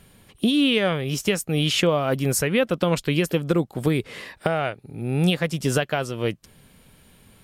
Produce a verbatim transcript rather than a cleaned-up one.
И, естественно, еще один совет о том, что если вдруг вы э, не хотите заказывать